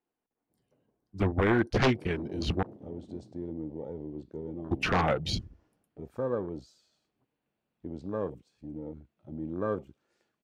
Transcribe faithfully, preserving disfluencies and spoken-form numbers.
The word taken is what I was just dealing with whatever was going on. Tribes. But the fellow was, he was loved, you know. I mean, loved.